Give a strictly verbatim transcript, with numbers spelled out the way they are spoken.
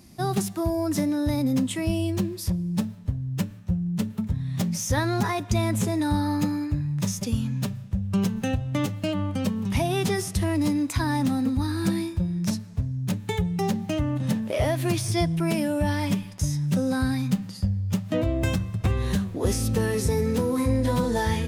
Silver spoons and linen dreams, sunlight dancing on the steam. Pages turning, time unwinds. Every sip rewrites the lines. Whispers in the window light,